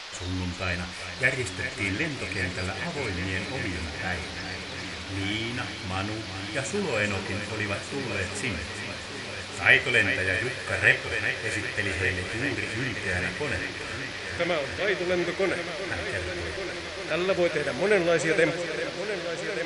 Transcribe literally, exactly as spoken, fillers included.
Sunnuntaina järjestettiin lentokentällä avoimien ovien päivä. Niina, Manu ja Suloenokin olivat tulleet sinne. Taitolentäjä Jukka Repo esitteli heille juuri ylpeänä konetta. Tämä on taitolentokone. Tällä voi tehdä monenlaisia temppuja.